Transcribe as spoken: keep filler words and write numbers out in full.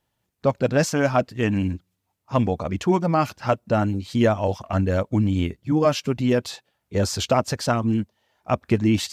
Doktor Dressel hat in Hamburg Abitur gemacht, hat dann hier auch an der Uni Jura studiert, erste Staatsexamen abgelegt,